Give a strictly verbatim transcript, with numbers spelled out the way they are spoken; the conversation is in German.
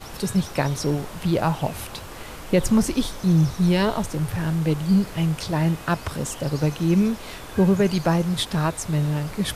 das nicht ganz so wie erhofft. Jetzt muss ich Ihnen hier aus dem fernen Berlin einen kleinen Abriss darüber geben, worüber die beiden Staatsmänner gesprochen